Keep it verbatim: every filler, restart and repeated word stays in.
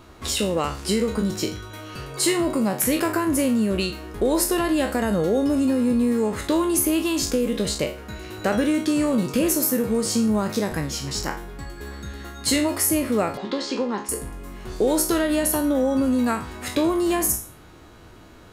気象はじゅうろくにち、中国が追加関税によりオーストラリアからの大麦の輸入を不当に制限しているとして ダブリューティーオー に提訴する方針を明らかにしました。中国政府は今年ごがつ、オーストラリア産の大麦が不当に安く